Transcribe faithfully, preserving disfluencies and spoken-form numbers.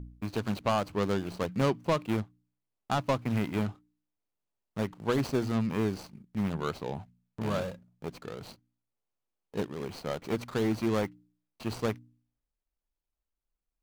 these different spots where they're just like, nope, fuck you. I fucking hate you. Like, racism is universal. Right. It's gross. It really sucks. It's crazy, like, just like,